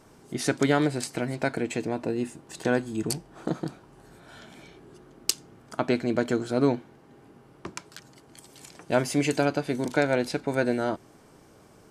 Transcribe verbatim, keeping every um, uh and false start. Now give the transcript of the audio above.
Když se podíváme ze strany, tak Ratchet má tady v těle díru. A pěkný baťoch vzadu. Já myslím, že tahle ta figurka je velice povedená.